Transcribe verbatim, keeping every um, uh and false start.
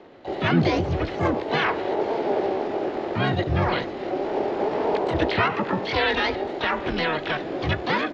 Mondays would float south, move it north, to the tropical paradise of South America in a